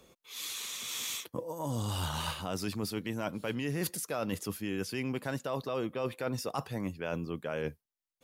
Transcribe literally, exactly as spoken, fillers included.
Oh, also ich muss wirklich sagen, bei mir hilft es gar nicht so viel. Deswegen kann ich da auch, glaube glaub ich, gar nicht so abhängig werden, so geil.